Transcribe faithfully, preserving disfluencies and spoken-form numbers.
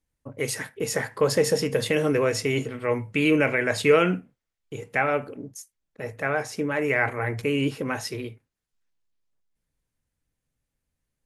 Esas, esas cosas, esas situaciones donde vos decís, rompí una relación y estaba, estaba así mal y arranqué y dije más, sí,